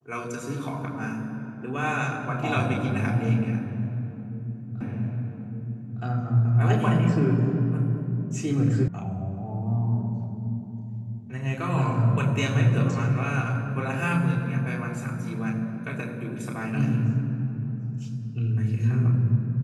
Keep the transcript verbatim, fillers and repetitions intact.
เราจะซื้อของกลับมา หรือว่าวันทอี่๋เราไปกินอาหารอ เองเนี่ย อะฮะ ๆ อันนี้ อันนี้คือ มัน สี่หมื่น คือ อ๋อ ยังไงก็อะฮะ ควรเตรียมไว้เผื่อประมาณว่า คนละ ห้าหมื่น เงี้ย ไปประมาณ สามสี่ วัน ก็จะอยู่สบายหอน่ือย ม อืโอเคครับ ม